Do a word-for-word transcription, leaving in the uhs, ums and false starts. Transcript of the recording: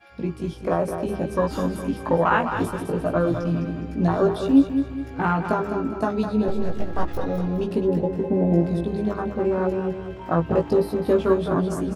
pri tých krajských a celoslovenských kolách, kde sa stretávajú tí najlepší. A tam, tam vidíme, že my keď okupujeme študijné materiály, preto súťažou, že oni si